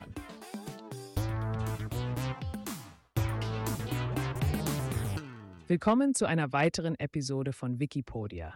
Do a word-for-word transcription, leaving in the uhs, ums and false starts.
Willkommen zu einer weiteren Episode von Wikipedia.